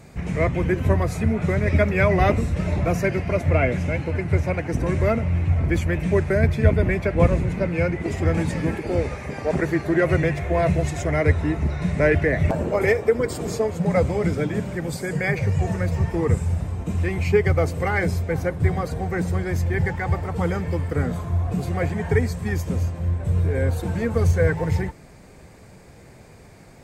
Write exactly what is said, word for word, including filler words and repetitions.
para poder de forma simultânea caminhar ao lado da saída para as praias, né? Então tem que pensar na questão urbana, investimento importante, e obviamente agora nós vamos caminhando e costurando isso junto com, com a prefeitura e obviamente com a concessionária aqui da E P R. Olha, tem uma discussão dos moradores ali, porque você mexe um pouco na estrutura. Quem chega das praias percebe que tem umas conversões à esquerda que acaba atrapalhando todo o trânsito. Você imagine três pistas, é, subindo a serra, quando chega